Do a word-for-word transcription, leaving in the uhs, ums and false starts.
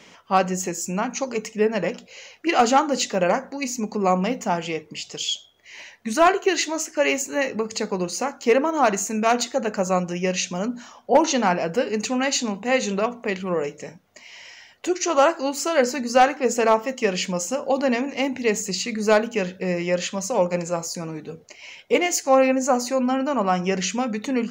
hadisesinden çok etkilenerek bir ajanda çıkararak bu ismi kullanmayı tercih etmiştir. Güzellik yarışması kariyerine bakacak olursak, Keriman Halis'in Belçika'da kazandığı yarışmanın orijinal adı International Pageant of Popularity. Türkçe olarak Uluslararası Güzellik ve Zarafet Yarışması o dönemin en prestijli güzellik yar yarışması organizasyonuydu. En eski organizasyonlarından olan yarışma bütün ülkeler